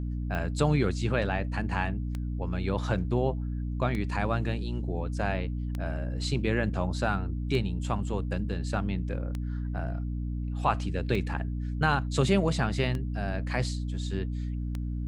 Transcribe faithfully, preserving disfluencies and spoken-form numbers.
呃，终于有机会来谈谈我们有很多关于台湾跟英国在呃性别认同上、电影创作等等上面的呃话题的对谈。那首先我想先呃开始就是